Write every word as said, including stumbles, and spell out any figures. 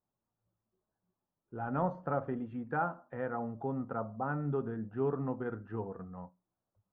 La nostra felicità era un contrabbando del giorno per giorno.